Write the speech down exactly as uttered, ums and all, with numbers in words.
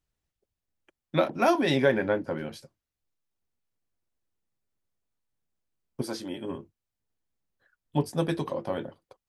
ラ、ラーメン以外には何食べました？お刺身、うん。もつ鍋とかは食べなかった。